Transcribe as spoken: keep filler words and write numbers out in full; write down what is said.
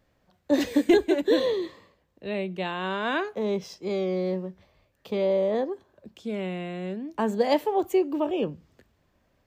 רגע. כן. כן. אז באיפה מוצאים גברים?